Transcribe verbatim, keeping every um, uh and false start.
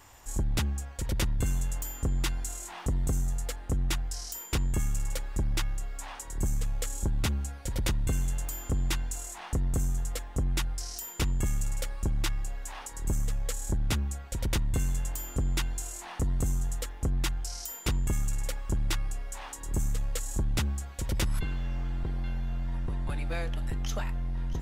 Bird on the track.